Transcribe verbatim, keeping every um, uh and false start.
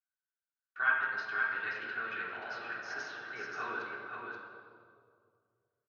Prime Minister Mudeki Tojo consistently opposed